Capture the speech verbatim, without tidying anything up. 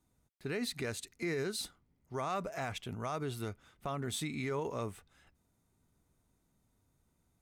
Today's guest is Rob Ashton. Rob is the founder and C E O of